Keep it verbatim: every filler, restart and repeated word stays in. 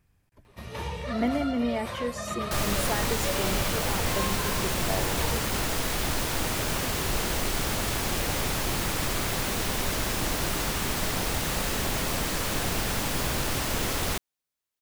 Many miniatures seen inside this furniture are painted with gold.